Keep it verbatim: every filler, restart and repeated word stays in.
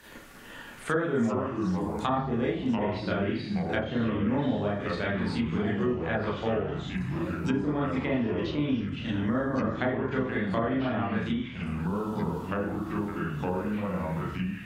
Furthermore, population-based studies have shown a normal life expectancy for the group as a whole. Listen once again to the change in the murmur of hypertrophic cardiomyopathy